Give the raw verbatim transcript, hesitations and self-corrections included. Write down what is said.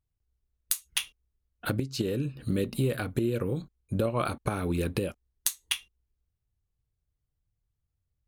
Abicel med iye abiro doko apar wiye adek.